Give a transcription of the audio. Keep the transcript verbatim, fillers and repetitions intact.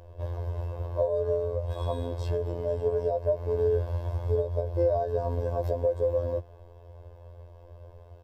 और हम छः दिन में जो है यात्रा पूरे पूरा करके आज हम यहाँ चंबा चौरान